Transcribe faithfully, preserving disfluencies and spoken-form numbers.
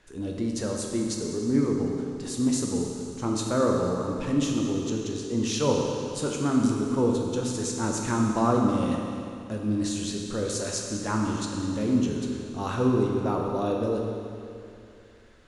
In a detailed speech that removable, dismissible, transferable and pensionable judges, in short, such members of the Court of Justice as can by mere administrative process be damaged and endangered, are wholly without reliability.